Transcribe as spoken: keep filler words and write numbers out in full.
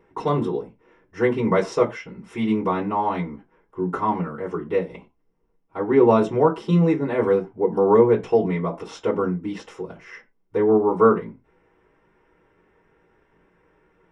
Clumsily, drinking by suction, feeding by gnawing grew commoner every day. I realized more keenly than ever what Moreau had told me about the stubborn beast flesh. They were reverting.